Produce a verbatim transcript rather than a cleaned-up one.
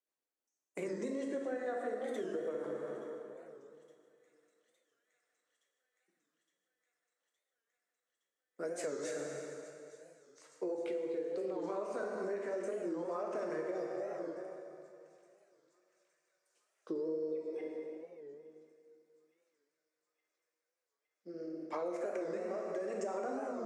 Hindi newspaper है या फिर इंग्लिश न्यूज़पेपर है? अच्छा अच्छा ओके ओके। तो नौहार से मेरे ख्याल से नौहार टाइम है क्या? तो भारत का दैनिक दैनिक जागरण